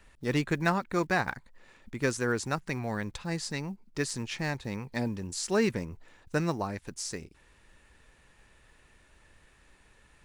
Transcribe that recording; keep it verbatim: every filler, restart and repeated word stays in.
Yet he could not go back, because there is nothing more enticing, disenchanting, and enslaving than the life at sea.